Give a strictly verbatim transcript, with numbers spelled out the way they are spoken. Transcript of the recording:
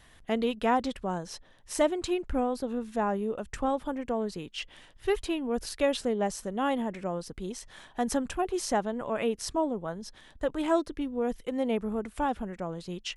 And egad it was, seventeen pearls of a value of twelve hundred dollars each, fifteen worth scarcely less than nine hundred dollars apiece, and some twenty-seven or eight smaller ones that we held to be worth in the neighborhood of five hundred dollars each,